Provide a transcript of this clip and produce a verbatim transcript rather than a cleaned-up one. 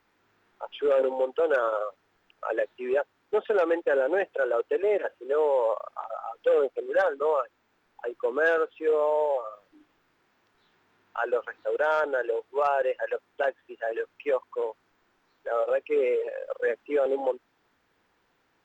ayudan un montón a, a la actividad, no solamente a la nuestra, a la hotelera, sino a, a todo en general, ¿no? Al comercio, a, a los restaurantes, a los bares, a los taxis, a los kioscos. La verdad que reactivan un montón.